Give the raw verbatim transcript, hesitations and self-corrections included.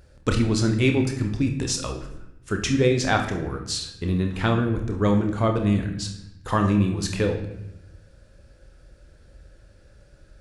But he was unable to complete this oath, for two days afterwards, in an encounter with the Roman Carbineers, Carlini was killed.